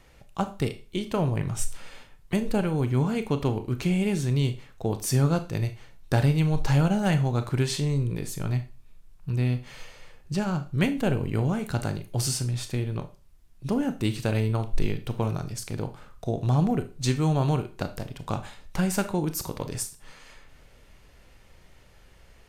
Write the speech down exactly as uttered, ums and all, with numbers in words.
あっていいと思います。メンタルを弱いことを受け入れずに、こう強がってね、誰にも頼らない方が苦しいんですよね。で、じゃあメンタルを弱い方におすすめしているの、どうやって生きたらいいのっていうところなんですけど、こう守る、自分を守るだったりとか、対策を打つことです。